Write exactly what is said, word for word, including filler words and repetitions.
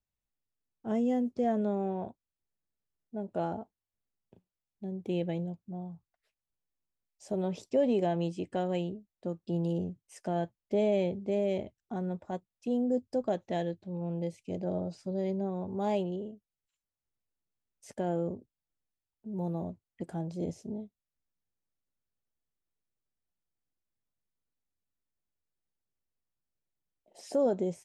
アイアンってあの、なんか、なんて言えばいいのかな。その飛距離が短い時に使って、で、あの、パッティングとかってあると思うんですけど、それの前に使うものって感じですね。そうです